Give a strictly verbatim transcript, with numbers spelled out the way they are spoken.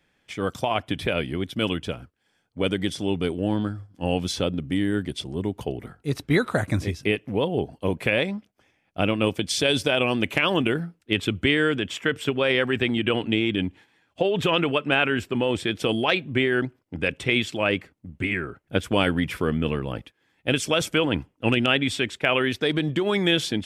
or a clock to tell you it's Miller time. Weather gets a little bit warmer. All of a sudden, the beer gets a little colder. It's beer cracking season. It, it whoa, okay. I don't know if it says that on the calendar. It's a beer that strips away everything you don't need and holds on to what matters the most. It's a light beer that tastes like beer. That's why I reach for a Miller Lite. And it's less filling, only ninety-six calories. They've been doing this since